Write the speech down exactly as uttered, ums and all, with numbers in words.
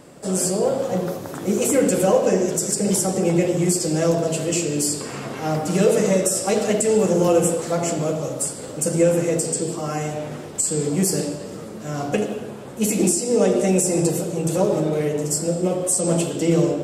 If you're a developer, it's, it's going to be something you're going to use to nail a bunch of issues. Um, the overheads, I, I deal with a lot of production workloads, and so the overheads are too high to use it. Uh, but if you can simulate things in, de in development where it's not, not so much of a deal,